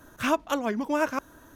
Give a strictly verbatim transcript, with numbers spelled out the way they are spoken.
ครับอร่อยมากๆครับ